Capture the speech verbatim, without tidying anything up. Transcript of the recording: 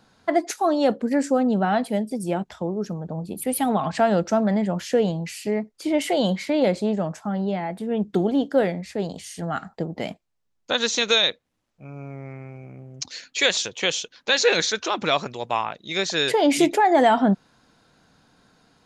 他的创业不是说你完完全全自己要投入什么东西，就像网上有专门那种摄影师，其实摄影师也是一种创业啊，就是你独立个人摄影师嘛，对不对？但是现在，嗯，确实确实，但摄影师赚不了很多吧？一个是摄影师一赚得了很